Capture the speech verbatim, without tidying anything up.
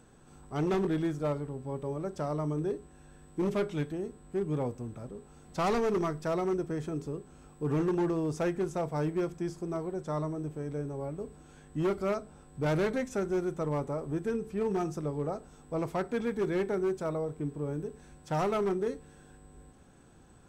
అండం రిలీజ్ కాకపోవటం వల్ల చాలామంది ఇన్ఫర్టిలిటీకి గురవుతుంటారు. చాలామంది మాకు చాలామంది పేషెంట్స్ రెండు మూడు సైకిల్స్ ఆఫ్ ఐవీఎఫ్ తీసుకున్నా కూడా చాలామంది ఫెయిల్ అయిన వాళ్ళు ఈ యొక్క బ్యారియాట్రిక్ సర్జరీ తర్వాత విత్ ఇన్ ఫ్యూ మంత్స్లో కూడా వాళ్ళ ఫర్టిలిటీ రేట్ అనేది చాలా వరకు ఇంప్రూవ్ అయింది. చాలామంది